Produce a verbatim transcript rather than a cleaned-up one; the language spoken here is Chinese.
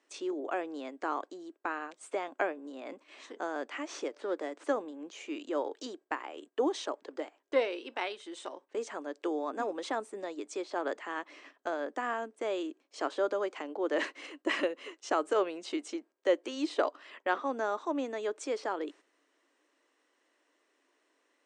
七五二年到一八三二年，呃，他写作的奏鸣曲有一百多首，对不对？对，一百一十首，非常的多。那我们上次呢也介绍了他，呃，大家在小时候都会弹过的的小奏鸣曲其的第一首，然后呢后面呢又介绍了